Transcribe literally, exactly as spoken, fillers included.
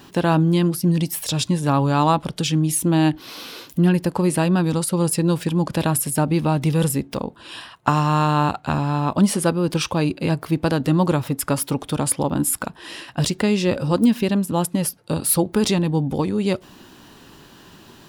ktorá mne, musím říct, strašne zaujala, protože my sme měli takový zajímavý rozhovor s jednou firmou, ktorá sa zabýva diverzitou. A, a oni sa zabývajú trošku aj, jak vypadá demografická struktura Slovenska. A říkají, že hodně firm vlastne soupeří nebo bojuje